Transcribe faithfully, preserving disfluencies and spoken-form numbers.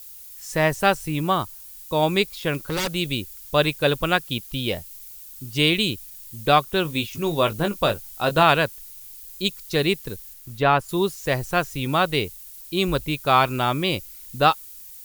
सहसा सिम्हा कामिक श्रृंखला दी बी परिकल्पना कीती ऐ, जेह्‌ड़ी डाक्टर विष्णुवर्धन पर अधारत इक चरित्र जासूस सहसा सिम्हा दे हिम्मती कारनामें दा